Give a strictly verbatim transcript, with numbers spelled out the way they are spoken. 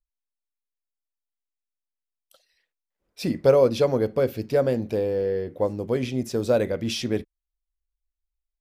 Sì, però diciamo che poi effettivamente quando poi ci inizi a usare capisci perché